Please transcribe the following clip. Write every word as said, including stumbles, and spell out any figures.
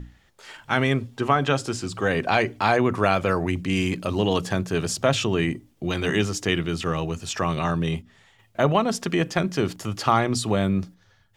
I mean, divine justice is great. I, I would rather we be a little attentive, especially when there is a state of Israel with a strong army. I want us to be attentive to the times when